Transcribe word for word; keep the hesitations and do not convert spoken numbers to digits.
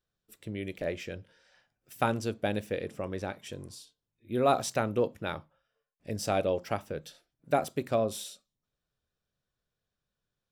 communication. Fans have benefited from his actions. You're allowed to stand up now inside Old Trafford. That's because